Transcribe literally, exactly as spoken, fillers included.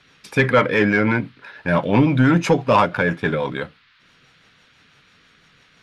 Tekrar evlerinin, yani onun düğünü çok daha kaliteli oluyor.